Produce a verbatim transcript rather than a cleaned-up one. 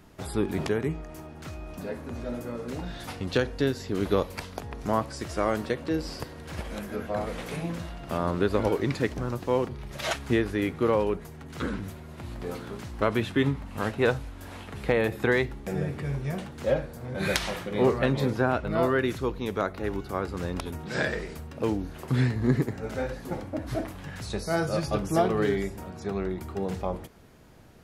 Absolutely dirty. Injector's gonna go in. Injectors, here we got Mark six R injectors. And the um, there's a whole intake manifold. Here's the good old rubbish bin right here. K O three. And then, yeah. Yeah. And then oh, right engine's on. out and no. already talking about cable ties on the engine. Hey. Oh. The best one. It's just, uh, just auxiliary, auxiliary coolant pump.